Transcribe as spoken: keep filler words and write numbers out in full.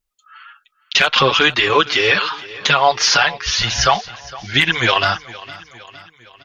quatre rue des Audières, quarante-cinq, six cents, Villemurlin